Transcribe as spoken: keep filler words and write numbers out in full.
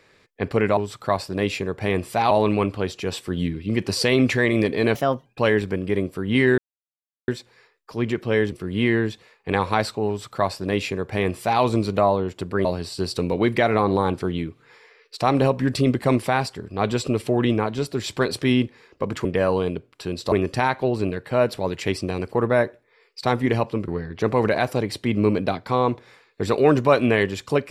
and put it all across the nation are paying thousands all in one place just for you. You can get the same training that N F L players have been getting for years, collegiate players for years, and now high schools across the nation are paying thousands of dollars to bring all his system, but we've got it online for you. It's time to help your team become faster, not just in the forty, not just their sprint speed, but between Dell and to installing the tackles and their cuts while they're chasing down the quarterback. It's time for you to help them everywhere. Jump over to athletic speed movement dot com. There's an orange button there. Just click